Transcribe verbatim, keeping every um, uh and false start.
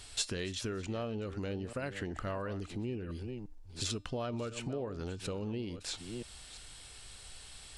stage, there is not enough manufacturing power in the community to supply much more than its own needs.